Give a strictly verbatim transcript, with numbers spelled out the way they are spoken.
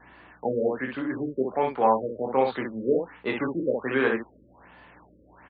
On peut tout juste se prendre pour un représentant, ce que je disais, et tout de suite attribuer la victime.